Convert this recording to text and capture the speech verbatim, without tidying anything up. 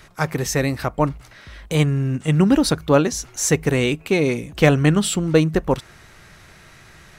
a crecer en Japón. En, en números actuales se cree que, que al menos un veinte por ciento